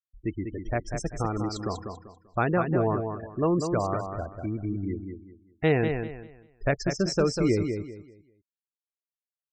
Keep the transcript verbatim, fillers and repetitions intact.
to keep the Texas economy strong. Find out more at lone star dot e d u and Texas Association